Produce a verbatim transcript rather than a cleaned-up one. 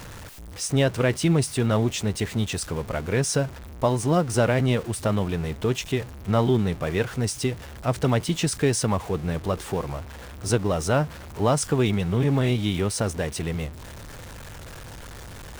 С неотвратимостью научно-технического прогресса ползла к заранее установленной точке на лунной поверхности автоматическая самоходная платформа, за глаза ласково именуемая ее создателями